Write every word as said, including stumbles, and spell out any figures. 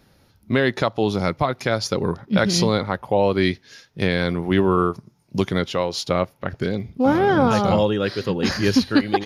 married couples that had podcasts that were mm-hmm. excellent, high quality, and we were looking at y'all's stuff back then. Wow. Um, high quality, like with Alethea screaming